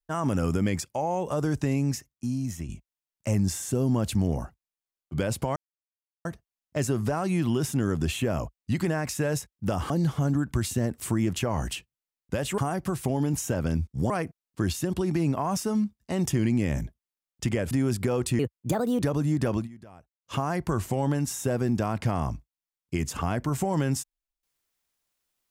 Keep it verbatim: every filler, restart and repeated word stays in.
domino that makes all other things easy, and so much more. The best part? As a valued listener of the show, you can access the one hundred percent free of charge. That's High Performance seven, right, for simply being awesome and tuning in. To get do is go to w w w dot high performance seven dot com. It's high performance